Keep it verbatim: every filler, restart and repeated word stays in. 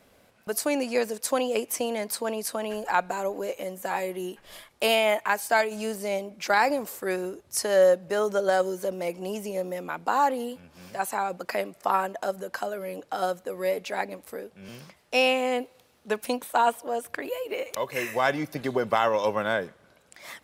Between the years of twenty eighteen and twenty twenty, I battled with anxiety, and I started using dragon fruit to build the levels of magnesium in my body. Mm-hmm. That's how I became fond of the coloring of the red dragon fruit. Mm-hmm. And the pink sauce was created. Okay, why do you think it went viral overnight?